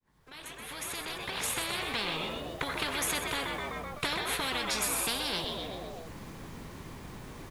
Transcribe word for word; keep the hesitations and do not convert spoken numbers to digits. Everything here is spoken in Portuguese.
Mas você nem percebe, porque você tá tão fora de si.